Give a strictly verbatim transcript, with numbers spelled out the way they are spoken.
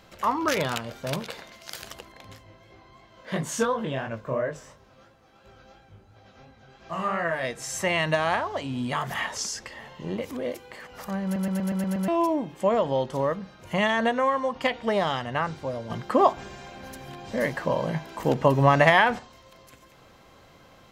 Umbreon, I think. And Sylveon, of course. Alright, Sandile, Yamask, Litwick, Prime, oh, foil Voltorb, and a normal Kecleon, a non-foil one. Cool. Very cool. Cool Pokemon to have.